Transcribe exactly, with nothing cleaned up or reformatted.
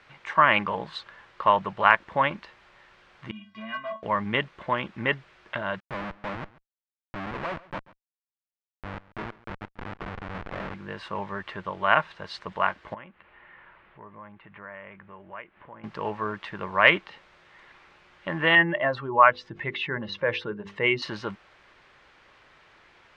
triangles called the black point, the gamma or midpoint, mid uh, drag this over to the left, that's the black point. We're going to drag the white point over to the right. And then as we watch the picture, and especially the faces of